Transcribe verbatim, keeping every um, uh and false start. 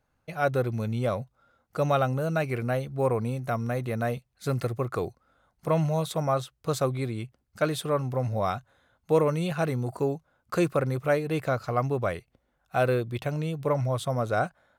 आदोर मोनियाव गोमालांनो नागिरनाय बरनि दामनाय देनाय जोन्थोरफोरखौ ब्रह्म समाज फोसावगिरि कालीचरण ब्रह्मआ बरनि हारिमुखौ खैफोरनिफ्राय रैखा खालामबोबाय आरो बिथांनि ब्रह्म समाजआ